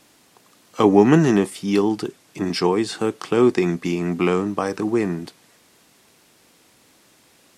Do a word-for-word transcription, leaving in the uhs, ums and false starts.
A woman in a field enjoys her clothing being blown by the wind.